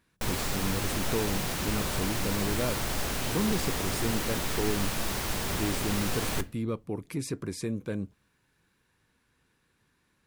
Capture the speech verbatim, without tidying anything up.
Esto me resultó una absoluta novedad. ¿Dónde se presentan o, desde mi perspectiva, por qué se presentan